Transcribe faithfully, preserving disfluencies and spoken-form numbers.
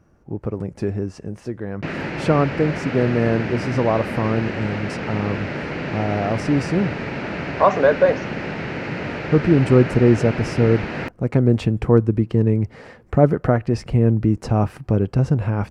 we'll put a link to his Instagram. Sean, thanks again, man. This is a lot of fun, and um, uh, I'll see you soon. Awesome, man. Thanks. Hope you enjoyed today's episode. Like I mentioned toward the beginning, private practice can be tough, but it doesn't have